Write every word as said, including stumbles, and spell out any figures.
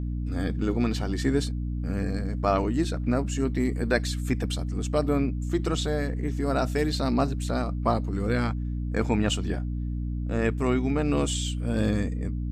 ε, λεγόμενες αλυσίδες ε, παραγωγής, από την άποψη ότι εντάξει, φύτεψα, τέλος πάντων, φύτρωσε, ήρθε η ώρα, θέρισα, μάζεψα, πάρα πολύ ωραία, έχω μια σοδιά. Ε, προηγουμένως ε,